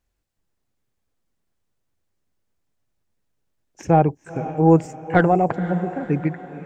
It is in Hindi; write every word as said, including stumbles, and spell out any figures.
शाहरुख, वो थर्ड वाला ऑप्शन कर देता, रिपीट।